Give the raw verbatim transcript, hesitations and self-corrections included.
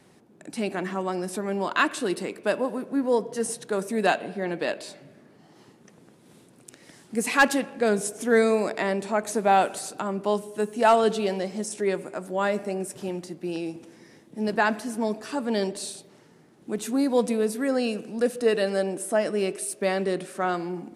take on how long the sermon will actually take, but we will just go through that here in a bit. Because Hatchett goes through and talks about um, both the theology and the history of, of why things came to be. In the baptismal covenant, which we will do, is really lifted and then slightly expanded from